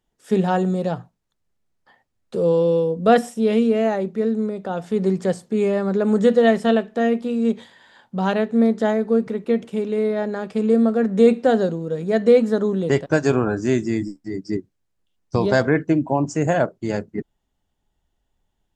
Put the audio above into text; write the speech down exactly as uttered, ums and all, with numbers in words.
फिलहाल मेरा तो बस यही है, आईपीएल में काफ़ी दिलचस्पी है। मतलब मुझे तो ऐसा लगता है कि भारत में चाहे कोई क्रिकेट खेले या ना खेले, मगर देखता ज़रूर है या देख ज़रूर लेता देखता जरूर है, जी जी जी जी जी। तो है। फेवरेट टीम कौन सी है आपकी आईपीएल?